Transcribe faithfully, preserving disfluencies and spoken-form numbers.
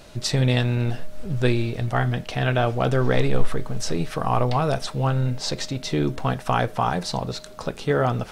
Tune in the Environment Canada weather radio frequency for Ottawa. That's one sixty-two point five five. So I'll just click here on the